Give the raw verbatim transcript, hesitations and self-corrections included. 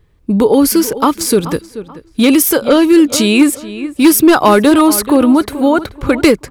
بہٕ اوسُس افسردہ ییٚلہ سُہ أوِل چیز یُس مےٚ آرڈر اوس کوٚرمت ووت پھُٹتھ۔